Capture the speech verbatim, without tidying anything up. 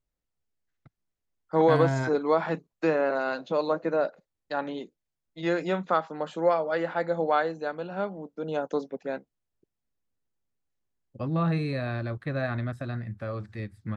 هو بس آه الواحد آه، إن شاء الله كده يعني ي- ينفع في مشروع أو أي حاجة هو عايز يعملها والدنيا هتظبط يعني. والله، آه لو كده يعني مثلا انت قلت في